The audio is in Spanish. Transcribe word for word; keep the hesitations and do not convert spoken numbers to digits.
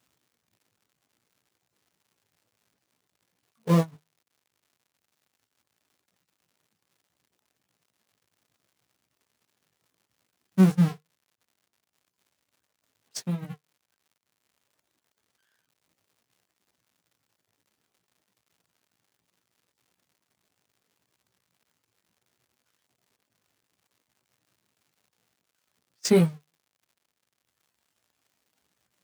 Wow. Ujú. Sí. Sí.